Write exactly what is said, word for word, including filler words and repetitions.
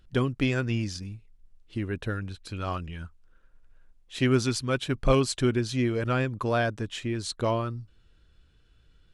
"Don't be uneasy," he returned to Nanya. "She was as much opposed to it as you, and I am glad that she is gone."